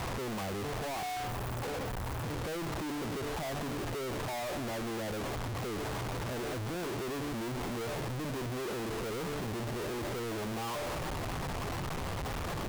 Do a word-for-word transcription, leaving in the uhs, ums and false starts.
a mighty clock. The third theme of this passage is our magnetic tape. And again, it is used with the digital indicator. The digital indicator will mount